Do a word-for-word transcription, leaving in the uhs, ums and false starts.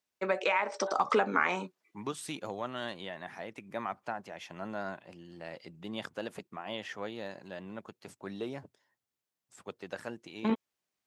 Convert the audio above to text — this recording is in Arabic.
يبقى إيه عارف تتأقلم معاه؟ بُصّي، هو أنا يعني حياة الجامعة بتاعتي عشان أنا ال الدنيا اختلفت معايا شوية، لإن أنا كنت في كُلّية، فكنت دخلت إيه، إمم.